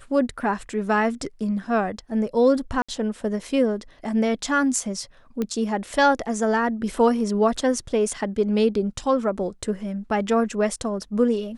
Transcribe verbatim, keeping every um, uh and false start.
woodcraft revived in Hurd, and the old passion for the field and their chances, which he had felt as a lad before his watcher's place had been made intolerable to him by George Westall's bullying,